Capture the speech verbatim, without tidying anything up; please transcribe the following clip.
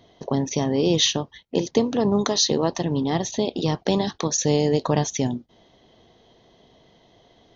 consecuencia de ello, el templo nunca llegó a terminarse y apenas posee decoración.